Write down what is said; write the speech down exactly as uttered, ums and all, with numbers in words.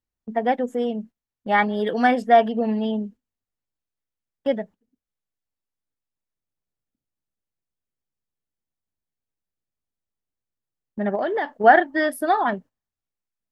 منتجاته فين، يعني القماش ده اجيبه منين كده. ما انا بقول لك ورد صناعي.